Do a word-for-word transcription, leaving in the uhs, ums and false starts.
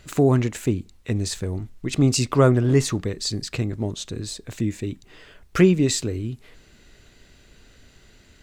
four hundred feet in this film, which means he's grown a little bit since King of Monsters, a few feet. Previously,